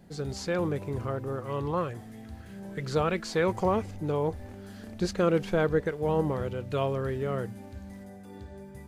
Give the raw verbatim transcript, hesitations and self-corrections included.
and sail-making hardware online. Exotic sailcloth? No. Discounted fabric at Walmart at a dollar a yard.